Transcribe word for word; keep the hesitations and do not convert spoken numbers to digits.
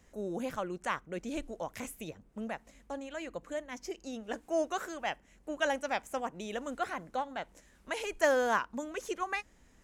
กูให้เขารู้จักโดยที่ให้กูออกแค่เสียงมึงแบบตอนนี้เราอยู่กับเพื่อนนะชื่ออิงแล้วกูก็คือแบบกูกำลังจะแบบสวัสดีแล้วมึงก็หันกล้องแบบไม่ให้เจออ่ะมึงไม่คิดว่าแม่